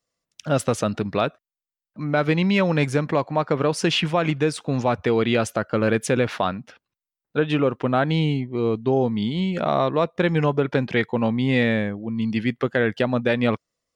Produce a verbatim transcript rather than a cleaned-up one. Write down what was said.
Asta s-a întâmplat. Mi-a venit mie un exemplu acum că vreau să și validez cumva teoria asta călăreț elefant. Dragilor, până anii două mii a luat premiul Nobel pentru economie un individ pe care îl cheamă Daniel